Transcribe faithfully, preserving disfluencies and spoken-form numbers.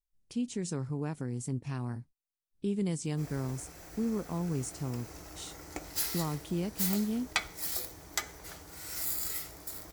teachers or whoever is in power. Even as young girls, we were always told, shh, blog kiya kahenge?